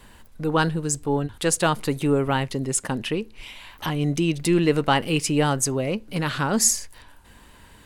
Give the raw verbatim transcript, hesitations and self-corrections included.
the one who was born just after you arrived in this country. I indeed do live about eighty yards away in a house.